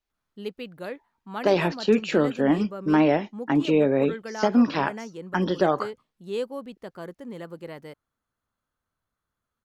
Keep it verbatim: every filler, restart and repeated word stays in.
லிபிட்கள் They have two children, Maya and Jiro, seven cats, and a dog. ஏகோபித்த கருத்து நிலவுகிறது.